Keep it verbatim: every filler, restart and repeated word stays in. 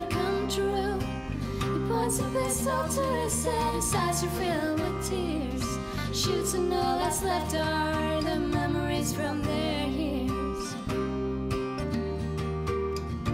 Come true. He points a pistol to his head, his eyes are filled with tears. Shoots and all that's left are the memories from their years.